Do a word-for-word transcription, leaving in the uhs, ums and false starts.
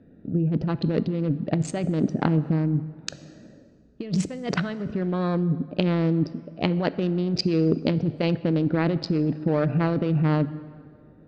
we had talked about doing a, a segment of, um, you know, just spending that time with your mom and and what they mean to you, and to thank them in gratitude for how they have